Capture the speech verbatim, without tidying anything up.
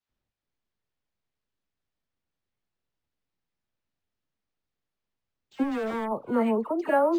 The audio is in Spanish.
Y yo los he encontrado